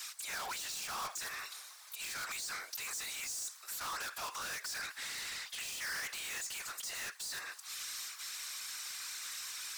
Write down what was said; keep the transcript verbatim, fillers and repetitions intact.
you know, we just shopped, and he showed me some things that he's found at Publix, and just shared ideas, gave him tips, and